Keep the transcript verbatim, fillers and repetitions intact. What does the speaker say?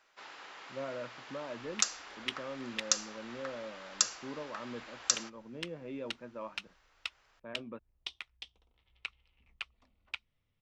لا لا، في اسمها أديل، ودي كمان مغنية مشهورة وعملت أكتر من أغنية هي وكذا واحدة، فاهم؟ بس